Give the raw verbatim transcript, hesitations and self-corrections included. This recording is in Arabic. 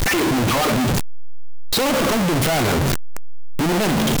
من قواعد صورة تقدم فعلا. المهم